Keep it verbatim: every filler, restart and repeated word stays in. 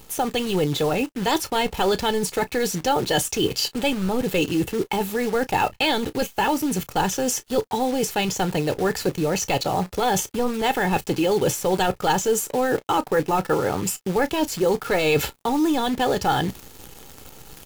something you enjoy? That's why Peloton instructors don't just teach, they motivate you through every workout. And with thousands of classes, you'll always find something that works with your schedule. Plus, you'll never have to deal with sold-out classes or awkward locker rooms. Workouts you'll crave, only on Peloton.